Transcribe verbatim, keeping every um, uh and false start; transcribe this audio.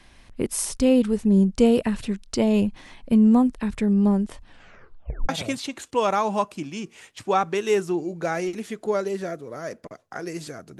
It stayed with me day after day, and month after month. Acho que eles tinham que explorar o Rock Lee. Tipo, ah, beleza, o Guy, ele ficou aleijado lá, aleijado,